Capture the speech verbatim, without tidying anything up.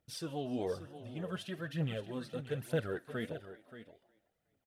Civil War, the University of Virginia was a Confederate cradle.